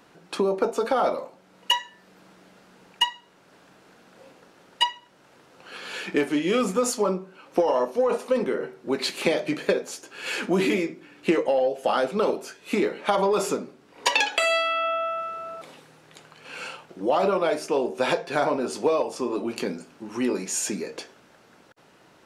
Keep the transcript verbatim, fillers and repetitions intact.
to a pizzicato. If we use this one for our fourth finger, which can't be pitched, we hear all five notes. Here, have a listen. Why don't I slow that down as well so that we can really see it?